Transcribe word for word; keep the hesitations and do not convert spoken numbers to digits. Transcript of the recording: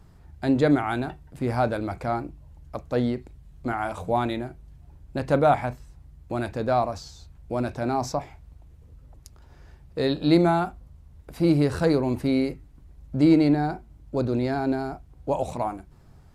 أن جمعنا في هذا المكان الطيب مع إخواننا نتباحث ونتدارس ونتناصح لما فيه خير في ديننا ودنيانا وأخرانا.